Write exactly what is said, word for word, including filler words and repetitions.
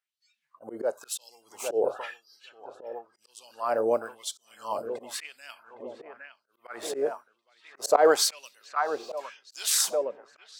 And we've got this all over the floor. Those online are wondering what's going on. Can you see it now? Can you see it now? Everybody see it? The Cyrus cylinder. Cyrus cylinder. This cylinder.